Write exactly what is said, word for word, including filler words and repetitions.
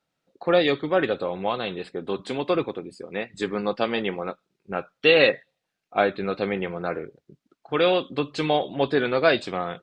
これは欲張りだとは思わないんですけど、どっちも取ることですよね。自分のためにもな、なって、相手のためにもなる。これをどっちも持てるのが一番